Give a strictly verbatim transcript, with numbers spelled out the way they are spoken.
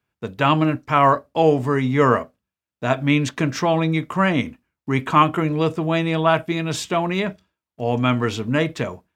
the dominant power over Europe. That means controlling Ukraine, reconquering Lithuania, Latvia, and Estonia, all members of NATO,